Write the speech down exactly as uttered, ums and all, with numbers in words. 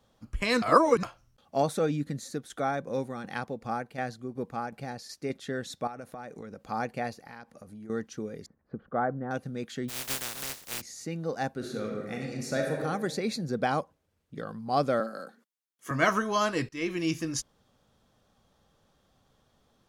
Pandora. Also, you can subscribe over on Apple Podcasts, Google Podcasts, Stitcher, Spotify, or the podcast app of your choice. Subscribe now to make sure you don't miss a single episode or any insightful conversations about your mother. From everyone at Dave and Ethan's